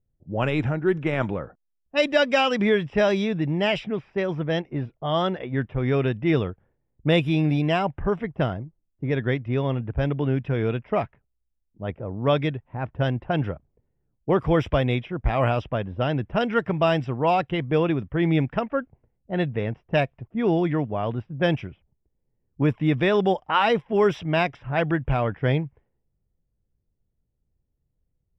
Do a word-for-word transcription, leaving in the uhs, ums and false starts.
one eight hundred gambler. Hey, Doug Gottlieb here to tell you the national sales event is on at your Toyota dealer, making the now perfect time to get a great deal on a dependable new Toyota truck, like a rugged half-ton Tundra. Workhorse by nature, powerhouse by design, the Tundra combines the raw capability with premium comfort and advanced tech to fuel your wildest adventures. With the available iForce Max hybrid powertrain,